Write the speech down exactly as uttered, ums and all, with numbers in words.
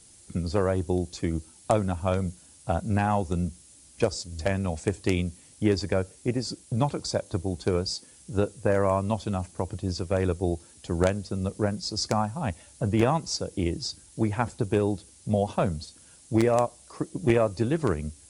are able to own a home uh, now than just ten or fifteen years ago. It is not acceptable to us that there are not enough properties available to rent and that rents are sky high. And the answer is we have to build more homes. We are, we are delivering